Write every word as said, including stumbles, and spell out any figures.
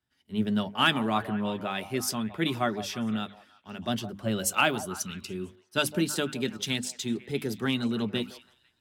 And even though I'm a rock and roll guy, his song Pretty Heart was showing up on a bunch of the playlists I was listening to. So I was pretty stoked to get the chance to pick his brain a little bit